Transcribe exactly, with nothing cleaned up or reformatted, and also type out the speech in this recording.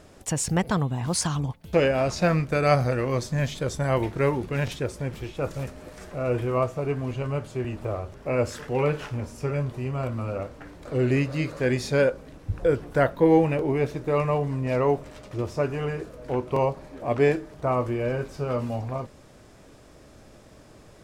Smetanového sálu. Já jsem teda hrozně šťastný a opravdu úplně šťastný, přešťastný, že vás tady můžeme přivítat. Společně s celým týmem lidí, kteří se takovou neuvěřitelnou měrou zasadili o to, aby ta věc mohla